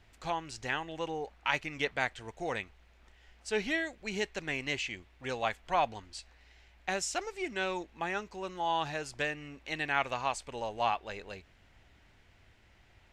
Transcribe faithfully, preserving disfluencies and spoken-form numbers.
calms down a little, I can get back to recording. So here we hit the main issue, real-life problems. As some of you know, my uncle-in-law has been in and out of the hospital a lot lately.